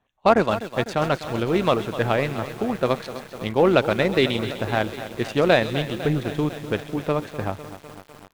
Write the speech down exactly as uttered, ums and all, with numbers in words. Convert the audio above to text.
Arvan, et see annaks mulle võimaluse teha ennast kuuldavaks ning olla ka nende inimeste hääl, kes ei ole end mingil põhjusel suutnud veel kuuldavaks teha.